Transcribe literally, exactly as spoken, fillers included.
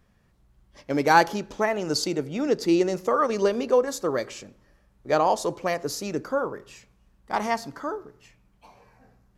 And we got to keep planting the seed of unity. And then thirdly, let me go this direction. We got to also plant the seed of courage. Got to have some courage.